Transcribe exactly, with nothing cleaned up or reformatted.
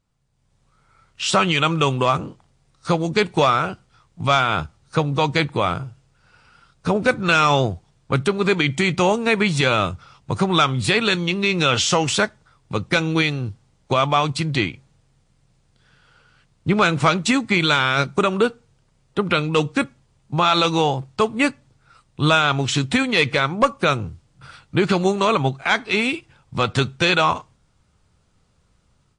Sau nhiều năm đồn đoán, không có kết quả và không có kết quả. Không cách nào mà Trung có thể bị truy tố ngay bây giờ mà không làm dấy lên những nghi ngờ sâu sắc và căn nguyên quả báo chính trị. Những màn phản chiếu kỳ lạ của Đông Đức trong trận đột kích Malago tốt nhất là một sự thiếu nhạy cảm bất cần, nếu không muốn nói là một ác ý và thực tế đó.